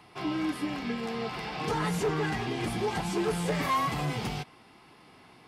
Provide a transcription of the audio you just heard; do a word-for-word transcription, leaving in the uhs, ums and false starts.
losing me, but your brain is what you say.